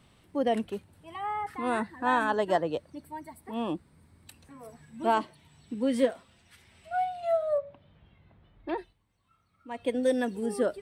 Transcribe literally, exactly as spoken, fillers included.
దానికి అలాగే అలాగే రా బూజు మా కింద ఉన్న బూజు